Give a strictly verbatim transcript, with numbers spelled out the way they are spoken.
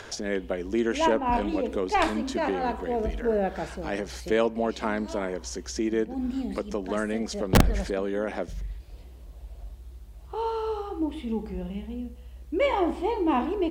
fascinated by leadership and what goes into being a great leader. I have failed more times than I have succeeded, but the learnings from that failure have...